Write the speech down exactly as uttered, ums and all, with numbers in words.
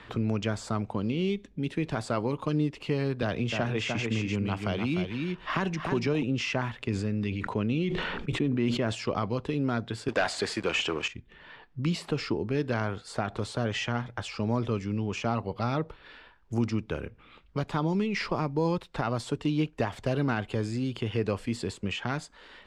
تون مجسم کنید میتونید تصور کنید که در این شهر شش میلیون نفری هر کجای این شهر که زندگی کنید میتونید به یکی از شعبات این مدرسه دسترسی داشته باشید. بیست تا شعبه در سرتاسر شهر از شمال تا جنوب و شرق و غرب وجود داره و تمام این شعبات توسط یک دفتر مرکزی که هد آفیس اسمش هست